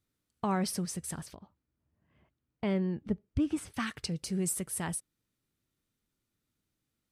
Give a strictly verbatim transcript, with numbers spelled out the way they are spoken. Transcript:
are so successful. And the biggest factor to his success